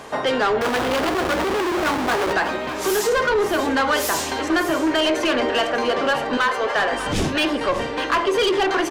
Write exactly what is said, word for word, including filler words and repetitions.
tenga una mayoría de votos que realiza un balotaje, conocido como segunda vuelta. Es una segunda elección entre las candidaturas más votadas. México. Aquí se elige al presidente